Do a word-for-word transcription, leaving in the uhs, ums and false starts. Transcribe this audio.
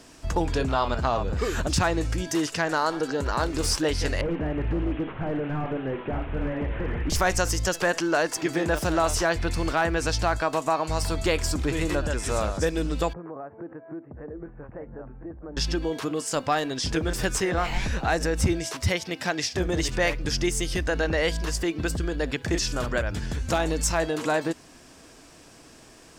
Punkte im Namen habe. Anscheinend biete ich keine anderen Angriffsflächen. Ey, deine billige Zeilen haben eine ganze Menge. Ich weiß, dass ich das Battle als Gewinner verlasse. Ja, ich betone Reime sehr stark, aber warum hast du Gags so behindert gesagt? Wenn du eine Doppelmoral bittest, wird sich dein Image verschlechtern. Du siehst meine Stimme und benutzt dabei einen Stimmenverzehrer. Also erzähl nicht die Technik, kann die Stimme nicht backen. Du stehst nicht hinter deiner echten, deswegen bist du mit einer gepitchten am Rappen. Deine Zeilen bleiben